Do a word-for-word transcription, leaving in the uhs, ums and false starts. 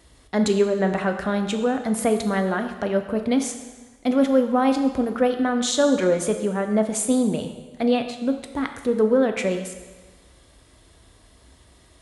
And do you remember how kind you were, and saved my life by your quickness, and went away riding upon a great man's shoulder as if you had never seen me, and yet looked back through the willow trees?